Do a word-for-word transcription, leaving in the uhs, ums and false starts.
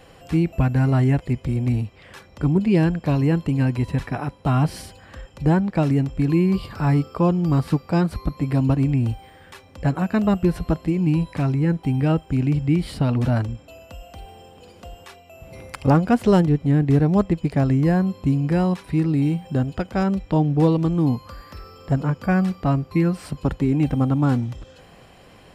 pada layar T V ini. Kemudian kalian tinggal geser ke atas dan kalian pilih icon masukkan seperti gambar ini, dan akan tampil seperti ini. Kalian tinggal pilih di saluran. Langkah selanjutnya, di remote T V kalian tinggal pilih dan tekan tombol menu, dan akan tampil seperti ini teman-teman.